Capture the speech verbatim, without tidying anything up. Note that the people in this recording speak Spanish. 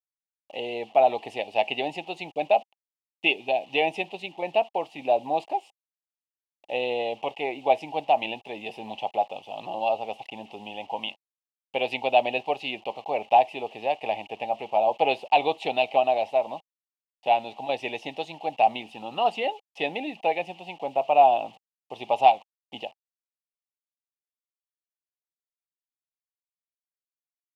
eh, para lo que sea. O sea, que lleven ciento cincuenta, sí, o sea, lleven ciento cincuenta por si las moscas, eh, porque igual cincuenta mil entre días es mucha plata, o sea, no vas a gastar quinientos mil en comida. Pero cincuenta mil es por si toca coger taxi o lo que sea, que la gente tenga preparado, pero es algo opcional que van a gastar, ¿no? O sea, no es como decirle ciento cincuenta mil, sino, no, cien, cien mil y traigan ciento cincuenta para, por si pasa algo, y ya.